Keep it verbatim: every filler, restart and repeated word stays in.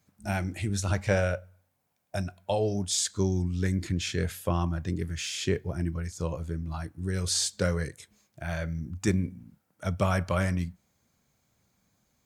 um, he was like a an old school Lincolnshire farmer. Didn't give a shit what anybody thought of him. Like real stoic. Um, didn't abide by any